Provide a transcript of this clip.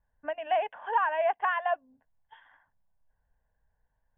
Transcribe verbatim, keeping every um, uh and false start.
من الله يدخل عليا ثعلب.